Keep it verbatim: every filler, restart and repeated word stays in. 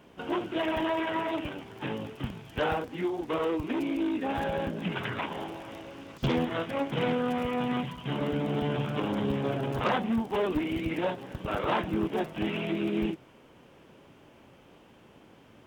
the day that you believe it. Radio Bolide, la radio de tutti.